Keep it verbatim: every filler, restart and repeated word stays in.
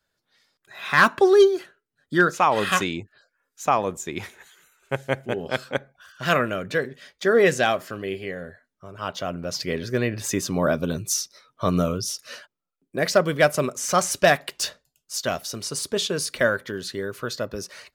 Happily? You're solid ha- C. Solid C. I don't know. Jur- jury is out for me here on Hotshot Investigators. Gonna need to see some more evidence on those. Next up, we've got some suspect stuff, some suspicious characters here. First up is